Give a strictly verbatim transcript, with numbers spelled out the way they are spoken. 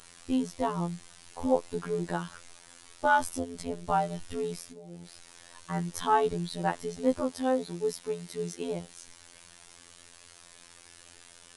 He's down, caught the Gruagach, fastened him by the three smalls, and tied him so that his little toes were whispering to his ears.